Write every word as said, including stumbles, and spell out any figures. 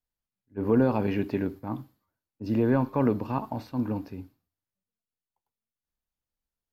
Le voleur avait jeté le pain, mais il avait encore le bras ensanglanté.